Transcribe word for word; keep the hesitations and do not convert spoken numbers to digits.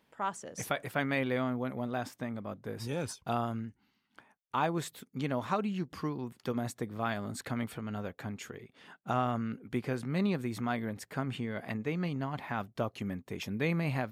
process. If I if I may, Leon, one one last thing about this. Yes. Um, I was, t- you know, how do you prove domestic violence coming from another country? Um, because many of these migrants come here and they may not have documentation. They may have